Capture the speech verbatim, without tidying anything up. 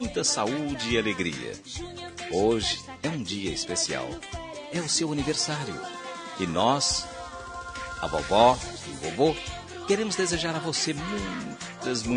muita saúde e alegria. Hoje é um dia especial. É o seu aniversário. E nós, a vovó e o vovô, queremos desejar a você muitas, muitas